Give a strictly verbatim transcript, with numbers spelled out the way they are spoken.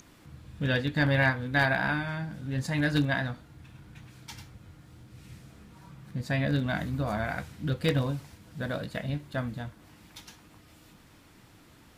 Bây giờ chiếc camera của chúng ta đã, đèn xanh đã dừng lại rồi. Đèn xanh đã dừng lại, chứng tỏ đã được kết nối. Ra đợi chạy hết một trăm phần trăm.